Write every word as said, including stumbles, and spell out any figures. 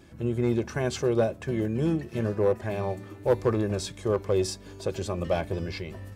and you can either transfer that to your new inner door panel or put it in a secure place, such as on the back of the machine.